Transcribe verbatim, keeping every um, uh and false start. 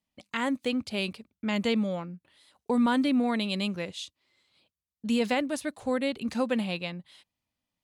and think tank Mandag Morgen, or Monday morning in English. The event was recorded in Copenhagen,